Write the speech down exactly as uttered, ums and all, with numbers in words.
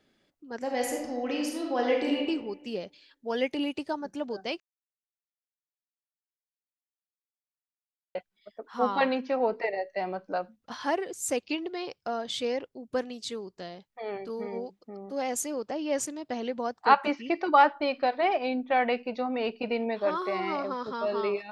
मतलब ऐसे थोड़ी उसमें वॉलेटिलिटी होती है। वॉलेटिलिटी का मतलब अच्छा, होता है, मतलब ऊपर हाँ, नीचे होते रहते हैं मतलब। हर सेकंड में शेयर ऊपर नीचे होता है। हम्म हम्म तो हम्म। तो ऐसे होता है, ये ऐसे मैं पहले बहुत आप करती थी। इसकी तो बात नहीं कर रहे इंट्राडे की, जो हम एक ही दिन में हाँ करते हाँ हाँ हैं, हाँ हाँ हाँ पुट कर हाँ, लिया।